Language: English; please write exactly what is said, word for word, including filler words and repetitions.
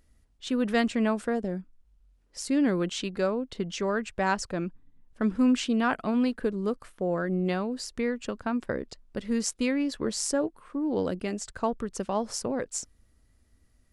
She would venture no further. Sooner would she go to George Bascom, from whom she not only could look for no spiritual comfort, but whose theories were so cruel against culprits of all sorts.